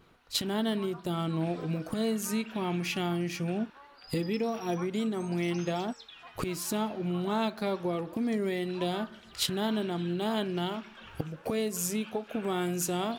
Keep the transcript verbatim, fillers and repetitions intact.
kinana n'itanu umukwezi kwa mushanju ebiro abiri na mwenda kwisa mu mwaka gwa rukumi rwenda kinana na munana omukwezi ko kubanza